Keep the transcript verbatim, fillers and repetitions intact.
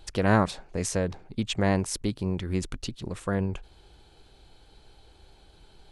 "Let's get out," they said, each man speaking to his particular friend.